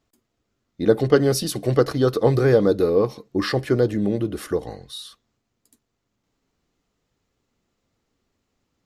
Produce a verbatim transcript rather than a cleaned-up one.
Il accompagne ainsi son compatriote André Amador aux Championnats du monde de Florence.